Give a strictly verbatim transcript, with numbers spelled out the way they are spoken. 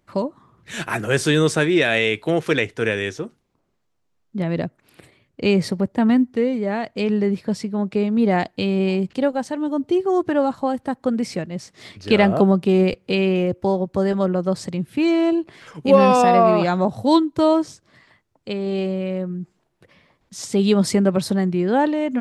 Jo, Ah, no, eso yo no sabía. Eh, ¿cómo fue la historia de eso? ya verá. Eh, supuestamente ya él le dijo así como que, mira, eh, quiero casarme contigo, pero bajo estas condiciones, que eran Ya. como que eh, po- podemos los dos ser infiel, y no es necesario que ¡Wow! vivamos juntos, eh, seguimos siendo personas individuales,